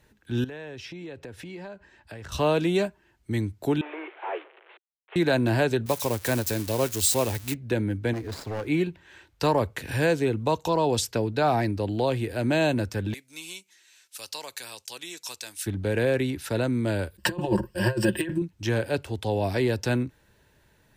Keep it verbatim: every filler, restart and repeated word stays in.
لا شية فيها أي خالية من كل عيب. قيل أن هذه البقرة كانت عند رجل صالح جدا من بني إسرائيل، ترك هذه البقرة واستودع عند الله أمانة لابنه فتركها طليقة في البراري، فلما كبر هذا الابن جاءته طواعية